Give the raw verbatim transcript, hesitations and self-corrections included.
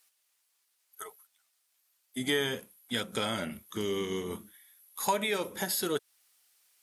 그렇군요. 이게 약간 그 커리어 패스로